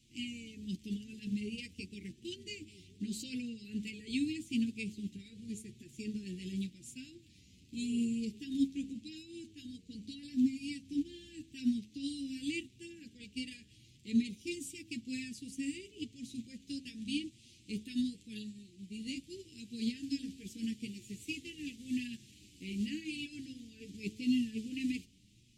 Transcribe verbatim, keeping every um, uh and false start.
hemos tomado las medidas que corresponde, no solo ante la lluvia, sino que es un trabajo que se está haciendo desde el año pasado y estamos preocupados, estamos con todas las medidas tomadas, estamos todos alerta a cualquier emergencia que pueda suceder y por supuesto también estamos con el Videco apoyando a las personas que necesiten alguna eh, nylon o estén en alguna emergencia.